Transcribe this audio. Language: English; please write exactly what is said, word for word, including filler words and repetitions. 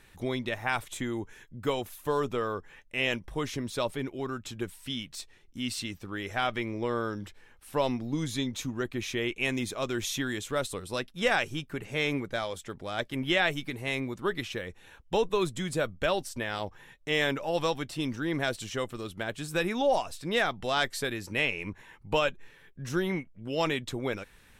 going to have to go further and push himself in order to defeat E C three, having learned from losing to Ricochet and these other serious wrestlers. Like, yeah, he could hang with Aleister Black, and yeah, he can hang with Ricochet. Both those dudes have belts now, and all Velveteen Dream has to show for those matches is that he lost. And yeah, Black said his name, but Dream wanted to win.